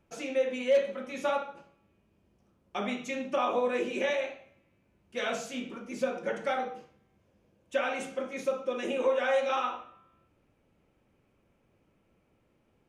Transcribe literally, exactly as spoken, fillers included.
अस्सी में भी एक प्रतिशत। अभी चिंता हो रही है कि अस्सी प्रतिशत घटकर चालीस प्रतिशत तो नहीं हो जाएगा।